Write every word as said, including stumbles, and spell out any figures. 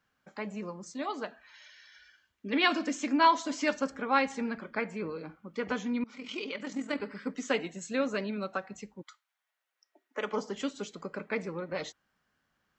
крокодиловы слезы. Для меня вот это сигнал, что сердце открывается именно крокодиловые. Вот я даже не, я даже не знаю, как их описать, эти слезы, они именно так и текут. Я просто чувствую, что как крокодил рыдаешь.